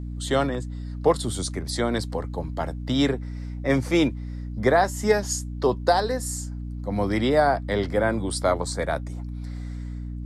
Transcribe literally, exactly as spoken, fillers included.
por sus suscripciones, por compartir, en fin, gracias totales, como diría el gran Gustavo Cerati.